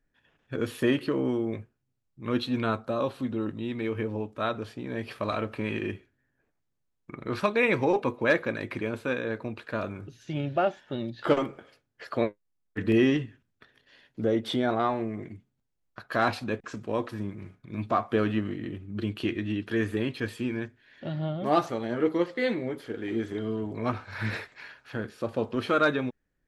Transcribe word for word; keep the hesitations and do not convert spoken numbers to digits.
Eu sei que eu, noite de Natal, fui dormir meio revoltado, assim, né? Que falaram que. Eu só ganhei roupa, cueca, né? Criança é complicado, né? Sim, bastante. Quando quando eu acordei, daí tinha lá um, a caixa da Xbox em um papel de brinquedo, de presente, assim, né? Aham. Nossa, eu lembro que eu fiquei muito feliz. Eu só faltou chorar de emoção.